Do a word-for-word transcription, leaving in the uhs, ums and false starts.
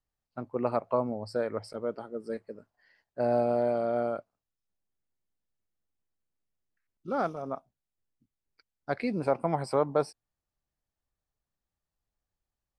عشان كلها ارقام ووسائل وحسابات وحاجات زي كده. آه لا لا لا، اكيد مش ارقام وحسابات بس.